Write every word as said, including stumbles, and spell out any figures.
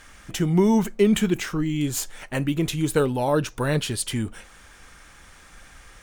to move into the trees and begin to use their large branches to